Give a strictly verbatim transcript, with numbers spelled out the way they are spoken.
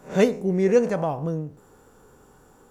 เฮ้ยกูมีเรื่องจะบอกมึง